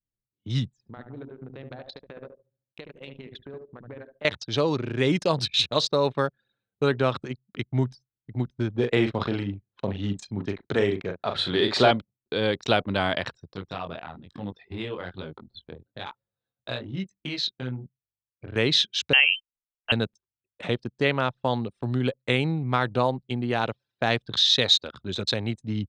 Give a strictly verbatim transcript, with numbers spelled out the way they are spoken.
heat. Maar ik wil er dus meteen bij gezegd hebben, ik heb het één keer gespeeld, maar ik ben er echt zo reet enthousiast over, dat ik dacht, ik, ik moet, ik moet de, de evangelie van Heat moet ik prediken. Absoluut. Ik sluit, uh, ik sluit me daar echt totaal bij aan. Ik vond het heel erg leuk om te spelen. Ja. Uh, Heat is een racespel en het heeft het thema van de Formule één, maar dan in de jaren vijftig, zestig. Dus dat zijn niet die